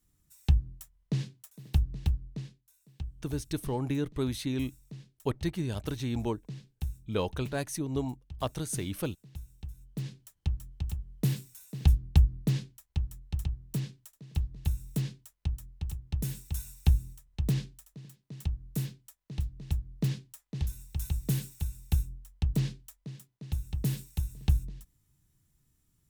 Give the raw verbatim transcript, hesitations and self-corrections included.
The west frontier പ്രവിശ്യയിൽ ഒറ്റയ്ക്ക് യാത്ര ചെയ്യുമ്പോൾ ലോക്കൽ ടാക്സി ഒന്നും അത്ര സേഫല്ല.